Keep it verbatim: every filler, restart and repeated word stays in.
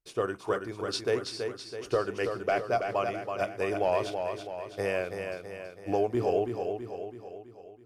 started correcting the mistakes, started making back that money that they lost, and lo and behold,